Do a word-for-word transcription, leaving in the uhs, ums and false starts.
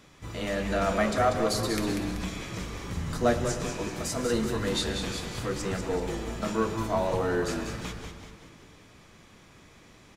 And uh, my job was to collect some of the information, for example, number of followers,